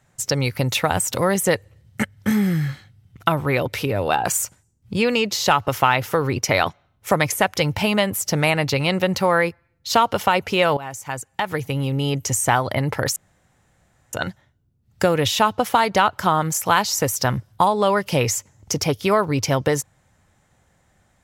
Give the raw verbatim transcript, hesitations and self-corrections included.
system you can trust, or is it a real P O S? You need Shopify for retail. From accepting payments to managing inventory, Shopify P O S has everything you need to sell in person. Go to shopify.com slash system, all lowercase, to take your retail business